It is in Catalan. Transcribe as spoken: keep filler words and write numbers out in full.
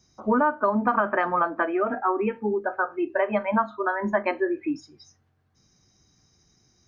Calcula que un terratrèmol anterior hauria pogut afeblir prèviament els fonaments d'aquests edificis.